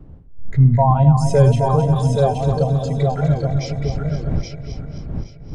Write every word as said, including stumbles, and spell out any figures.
Combined surgical and orthodontic approach.